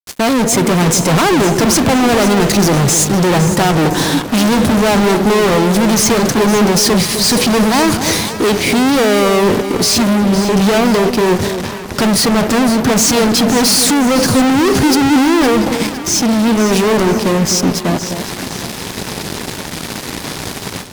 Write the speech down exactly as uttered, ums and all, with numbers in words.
et cetera, et cetera. Donc, comme c'est pas moi l'animatrice de la, de la table, je vais pouvoir maintenant euh, vous laisser entre les mains de Sophie Legrand. Et puis, euh, si vous voulez bien, donc, euh, comme ce matin, vous placez un petit peu sous votre nom, plus ou moins, euh, Sylvie Longeau, donc euh, Cynthia.